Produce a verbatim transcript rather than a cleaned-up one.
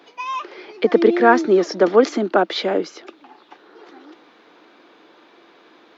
Это прекрасно, я с удовольствием пообщаюсь.